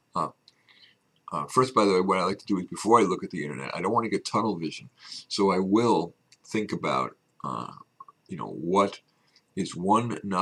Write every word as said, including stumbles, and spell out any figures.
Uh, uh, first, by the way, what I like to do is before I look at the internet, I don't want to get tunnel vision. So I will think about, uh, you know, what is one